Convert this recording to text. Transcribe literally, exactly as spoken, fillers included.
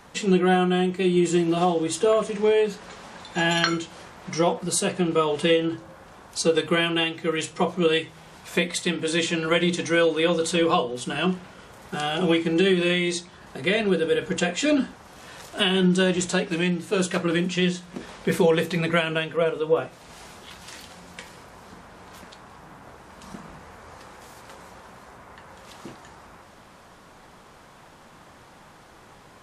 the ground anchor using the hole we started with and drop the second bolt in so the ground anchor is properly fixed in position, ready to drill the other two holes now. Uh, we can do these again with a bit of protection and uh, just take them in the first couple of inches before lifting the ground anchor out of the way.